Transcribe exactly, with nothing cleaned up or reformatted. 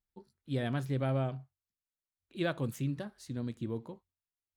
y además llevaba, iba con cinta, si no me equivoco,